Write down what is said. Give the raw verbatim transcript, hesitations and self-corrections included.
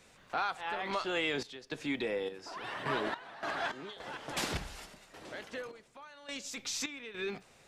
After Actually, it was just a few days. Until we finally succeeded in